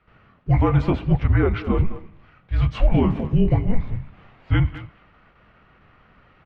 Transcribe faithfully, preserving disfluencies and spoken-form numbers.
Und wann ist das Rote Meer entstanden? Diese Zuläufe oben und unten sind